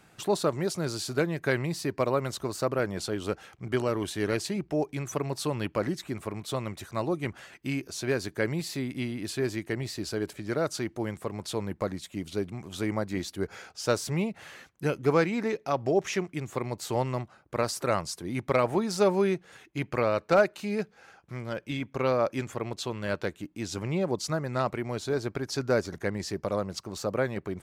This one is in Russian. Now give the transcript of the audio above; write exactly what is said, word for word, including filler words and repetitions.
Шло совместное заседание комиссии парламентского собрания Союза Беларуси и России по информационной политике, информационным технологиям и связи комиссии и связи комиссии Совета Федерации по информационной политике и вза- взаимодействию со СМИ. Говорили об общем информационном пространстве. И про вызовы, и про атаки, и про информационные атаки извне. Вот с нами на прямой связи председатель комиссии парламентского собрания по информационной